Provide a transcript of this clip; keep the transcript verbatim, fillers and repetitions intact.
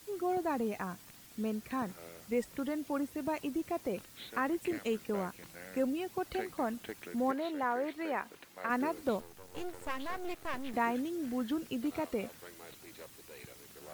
ᱜᱚᱲᱚ ᱫᱟᱲᱮᱭᱟᱜᱼᱟ, ᱢᱮᱱᱠᱷᱟᱱ ᱨᱮᱥᱴᱩᱨᱮᱱᱴ ᱯᱚᱨᱤᱥᱮᱵᱟ ᱤᱫᱤ ᱠᱟᱛᱮ ᱟᱹᱲᱤᱥᱤᱧ ᱟᱹᱭᱠᱟᱹᱣᱟ᱾ ᱠᱟᱹᱢᱤᱭᱟᱹ ᱠᱚ ᱴᱷᱮᱱ ᱠᱷᱚᱱ ᱢᱚᱱᱮ ᱞᱟᱣᱮᱨ ᱨᱮᱭᱟᱜ ᱟᱱᱟᱴ ᱫᱚ ᱤᱧ ᱥᱟᱱᱟᱢ ᱞᱮᱠᱟᱱ ᱰᱟᱭᱱᱤᱝ ᱵᱩᱡᱩᱱ ᱤᱫᱤ ᱠᱟᱛᱮ